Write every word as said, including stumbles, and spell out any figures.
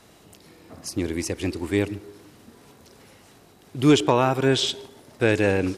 Senhora Vice-Presidente do Governo, duas palavras para